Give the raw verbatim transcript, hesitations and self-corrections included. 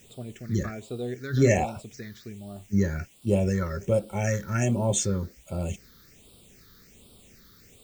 twenty twenty-five. Yeah. So they're they're going to yeah. spend substantially more. Yeah, yeah, they are. But I I am also. Uh,